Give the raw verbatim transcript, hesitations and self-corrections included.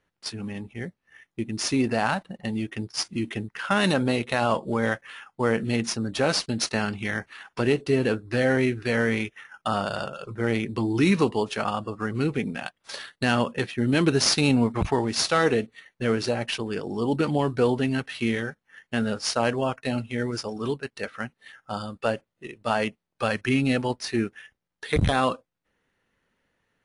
zoom in here. You can see that, and you can you can kind of make out where where it made some adjustments down here, but it did a very very uh, very believable job of removing that. Now, if you remember the scene where before we started, there was actually a little bit more building up here, and the sidewalk down here was a little bit different. Uh, but by by being able to pick out